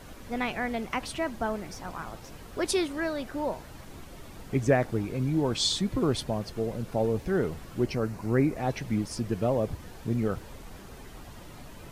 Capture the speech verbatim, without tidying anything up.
then I earn an extra bonus allowance, which is really cool. Exactly, and you are super responsible and follow through, which are great attributes to develop when you're